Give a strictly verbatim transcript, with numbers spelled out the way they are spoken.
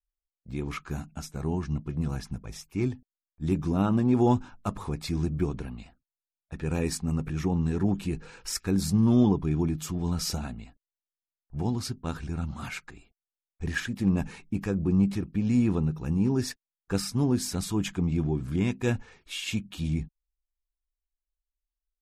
Девушка осторожно поднялась на постель, легла на него, обхватила бедрами. Опираясь на напряженные руки, скользнула по его лицу волосами. Волосы пахли ромашкой. Решительно и как бы нетерпеливо наклонилась, коснулась сосочком его века, щеки.